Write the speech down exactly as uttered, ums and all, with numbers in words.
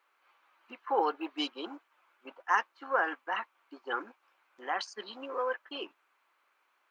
Before we begin with actual baptism, let's renew our creed.